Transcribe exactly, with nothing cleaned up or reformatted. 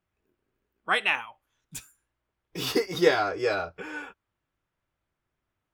right now. yeah, yeah.